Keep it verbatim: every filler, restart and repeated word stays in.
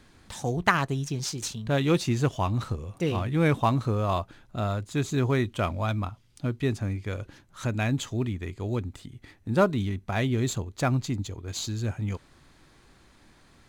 头大的一件事情。对，尤其是黄河，对啊，因为黄河啊，呃，就是会转弯嘛，会变成一个很难处理的一个问题。你知道李白有一首《将进酒》的诗是很有，